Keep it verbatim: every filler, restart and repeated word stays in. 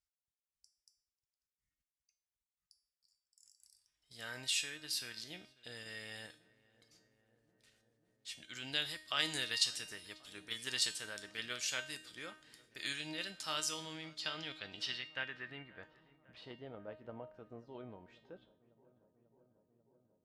Yani şöyle söyleyeyim. Ee, şimdi ürünler hep aynı reçetede yapılıyor. Belli reçetelerle, belli ölçülerde yapılıyor. Ve ürünlerin taze olmama imkanı yok. Hani içeceklerde dediğim gibi bir şey diyemem. Belki damak tadınıza uymamıştır.